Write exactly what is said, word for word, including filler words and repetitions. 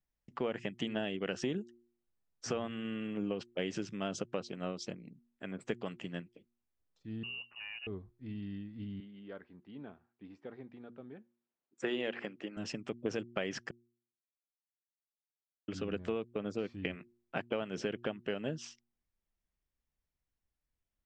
Argentina y Brasil Ajá. son los países más apasionados en, en este continente. Sí. Y, y Argentina. ¿Dijiste Argentina también? Sí, Argentina siento que es el país, que- sobre Mm, todo con eso de sí. que acaban de ser campeones.